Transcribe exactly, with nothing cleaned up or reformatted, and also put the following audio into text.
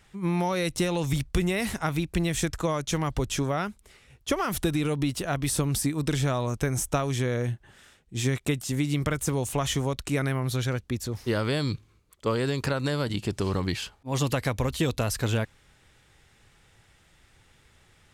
moje telo vypne a vypne všetko, čo ma počúva. Čo mám vtedy robiť, aby som si udržal ten stav, že, že keď vidím pred sebou fľašu vodky a nemám zožrať pizzu? Ja viem, to jedenkrát nevadí, keď to urobíš. Možno taká protiotázka, že ak